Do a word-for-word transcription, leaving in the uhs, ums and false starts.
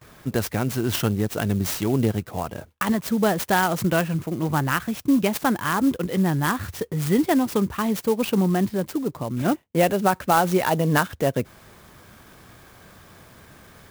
Und das Ganze ist schon jetzt eine Mission der Rekorde. Anne Zuber ist da aus dem Deutschlandfunk Nova Nachrichten. Gestern Abend und in der Nacht sind ja noch so ein paar historische Momente dazugekommen, ne? Ja, das war quasi eine Nacht der Rekorde.